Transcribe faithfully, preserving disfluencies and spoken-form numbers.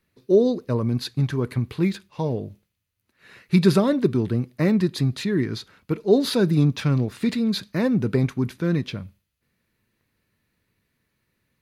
all elements into a complete whole. He designed the building and its interiors, but also the internal fittings and the bentwood furniture.